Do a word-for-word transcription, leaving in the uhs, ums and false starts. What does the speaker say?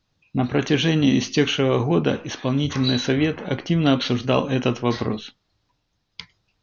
На протяжении истекшего года Исполнительный совет активно обсуждал этот вопрос.